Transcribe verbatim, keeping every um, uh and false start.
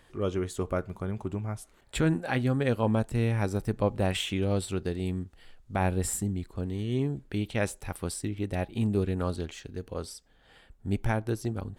راجبش صحبت میکنیم کدوم هست؟ چون ایام اقامت حضرت باب در شیراز رو داریم بررسی میکنیم، به یکی از تفاسیری که در این دوره نازل شده باز میپردازیم و اون